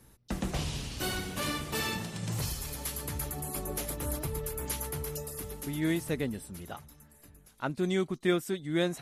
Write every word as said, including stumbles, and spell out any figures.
브이오에이 세계뉴스입니다. 안토니오 구테우스 유엔